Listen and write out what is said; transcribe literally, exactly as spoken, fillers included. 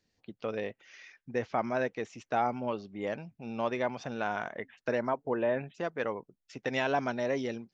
poquito de, de fama de que sí estábamos bien, no digamos en la extrema opulencia, pero sí tenía la manera y él